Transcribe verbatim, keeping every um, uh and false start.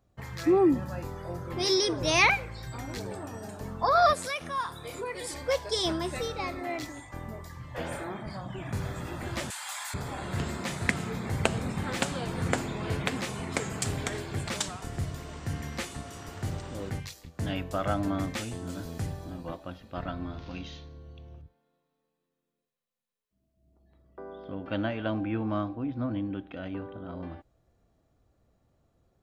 Hmm. They live there? Oh, it's like a for the Squid Game. I see that already. Nay parang mga kuis, ano? Nababa si parang mga kuis. So kana ilang view mga kuis, no? Nindot kaayo tanaw man.